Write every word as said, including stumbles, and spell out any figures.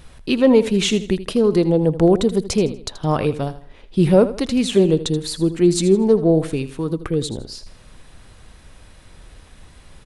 Even if he should be killed in an abortive attempt, however, he hoped that his relatives would resume the warfare for the prisoners.